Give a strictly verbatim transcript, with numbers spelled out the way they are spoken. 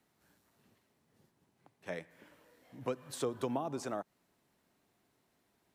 Okay? But so Domad is in our